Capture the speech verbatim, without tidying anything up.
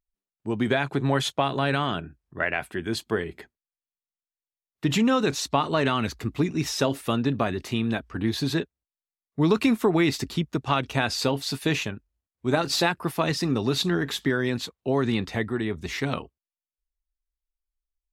We'll be back with more Spotlight On right after this break. Did you know that Spotlight On is completely self-funded by the team that produces it? We're looking for ways to keep the podcast self-sufficient without sacrificing the listener experience or the integrity of the show.